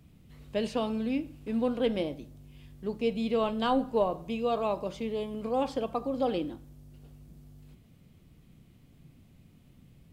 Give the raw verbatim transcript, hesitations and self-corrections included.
Pelsonglu, un bon remedi. Lo che dirò nau cop, vigorò così in rosso era pa cordolina.